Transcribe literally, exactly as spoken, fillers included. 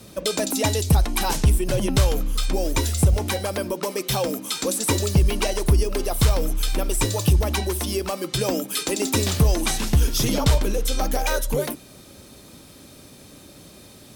Betty and the tata, if you know you know. Whoa, someone pay me a member bomb cow. What's this when you mean that you could with your flow? Now me say walking while you with fear, mommy blow. Anything goes. She a bubble little like an earthquake.